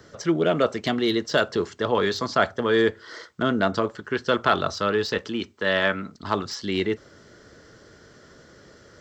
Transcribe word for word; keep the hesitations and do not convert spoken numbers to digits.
Jag tror ändå att det kan bli lite så här tufft. Det har ju som sagt, det var ju med undantag för Crystal Palace så har det ju sett lite eh, halvslirigt